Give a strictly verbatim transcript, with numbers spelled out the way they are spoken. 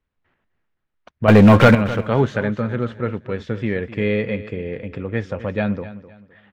Vale, no, claro, nos toca ajustar entonces los presupuestos y ver qué, en qué, en qué es lo que está fallando.